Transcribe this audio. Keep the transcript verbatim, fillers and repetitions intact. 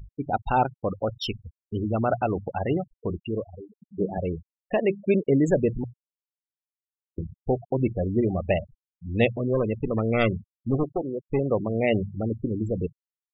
Ika Park for Ochik, e higa mar alufu ariyo kod piero ariyo gi ariyo. Kane Queen Elizabeth pok odhi kar yweyo maber, ne onyuolo nyithindo mang'eny. Moko kuom nyithindo mang'eny mane Queen Elizabeth